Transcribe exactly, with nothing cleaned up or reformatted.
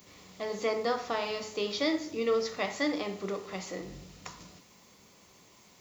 Alexandra Fire Stations Eunos Crescent and Buroh Crescent